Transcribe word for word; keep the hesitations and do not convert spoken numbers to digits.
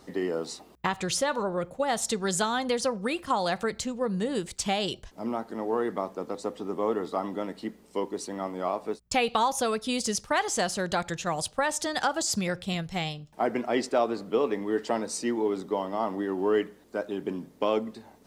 Diaz. After several requests to resign, there's a recall effort to remove Tape. I'm not going to worry about that. That's up to the voters. I'm going to keep focusing on the office. Tape also accused his predecessor, Doctor Charles Preston, of a smear campaign. I'd been iced out of this building. We were trying to see what was going on. We were worried that it had been bugged.